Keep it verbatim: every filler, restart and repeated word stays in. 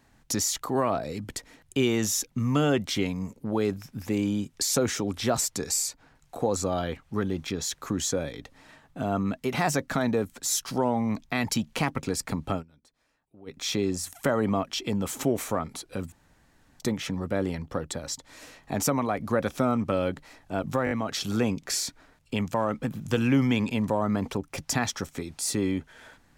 described is merging with the social justice quasi-religious crusade. Um, it has a kind of strong anti-capitalist component, which is very much in the forefront of Extinction Rebellion protest. And someone like Greta Thunberg uh, very much links envir- the looming environmental catastrophe to